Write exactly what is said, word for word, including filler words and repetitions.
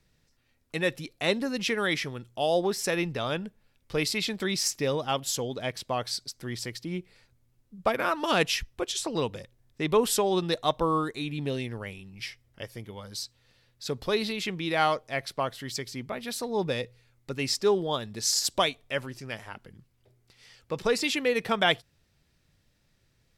And at the end of the generation, when all was said and done, PlayStation three still outsold Xbox three sixty by not much, but just a little bit. They both sold in the upper eighty million range, I think it was. So PlayStation beat out Xbox three sixty by just a little bit, but they still won despite everything that happened. But PlayStation made a comeback.